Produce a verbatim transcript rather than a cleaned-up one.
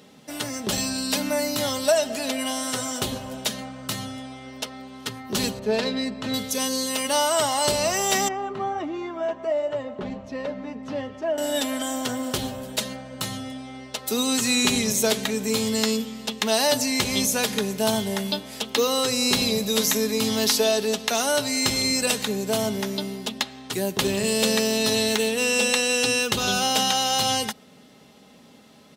दिल नहीं लगना जिथे भी तू चलना है माही मैं तेरे पीछे पीछे चलना तू जी सकती नहीं मैं जी सकता नहीं कोई दूसरी में शर्ता भी रखदा नहीं क्या तेरे